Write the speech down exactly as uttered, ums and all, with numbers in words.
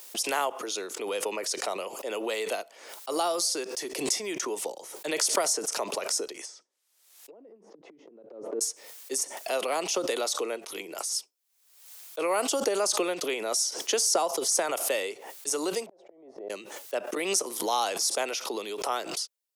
now preserve Nuevo Mexicano in a way that allows it to continue to evolve and express its complexities. One institution that does this is El Rancho de las Golondrinas. El Rancho de las Golondrinas, just south of Santa Fe, is a living history museum that brings alive Spanish colonial times.